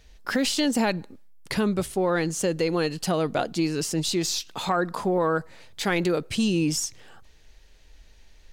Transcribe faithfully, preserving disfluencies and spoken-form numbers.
Christians had come before and said they wanted to tell her about Jesus, and she was hardcore trying to appease.